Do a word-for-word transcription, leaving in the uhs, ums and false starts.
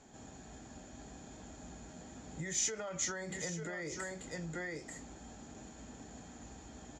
You should not drink you and should bake. Not drink and bake.